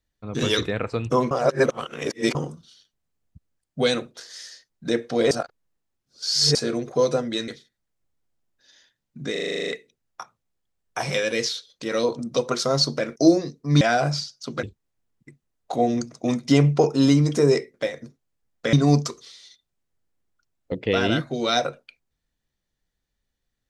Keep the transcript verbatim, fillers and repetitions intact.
Bueno, Y pues sí, yo, tienes razón. no más, hermano. Y digo, bueno, después hacer un juego también de a- ajedrez. Quiero dos personas súper humilladas, súper con un tiempo límite de pe- pe- minutos Ok. para jugar